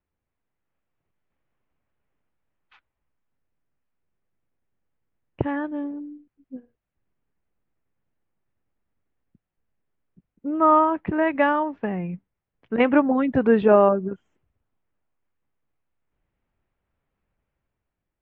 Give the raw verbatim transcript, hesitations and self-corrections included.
Caramba. Nó, que legal, velho. Lembro muito dos jogos.